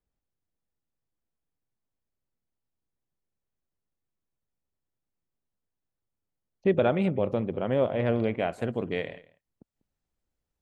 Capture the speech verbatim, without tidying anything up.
Sí, para mí es importante, para mí es algo que hay que hacer porque